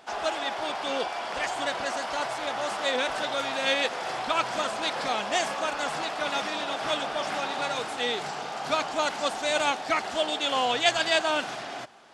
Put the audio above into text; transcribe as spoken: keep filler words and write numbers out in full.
Prvi put u dresu reprezentacije Bosne i Hercegovine. Kakva slika, nestvarna slika na Bilinom polju, poštovani gledalci. Kakva atmosfera, kakvo ludilo. jedan jedan.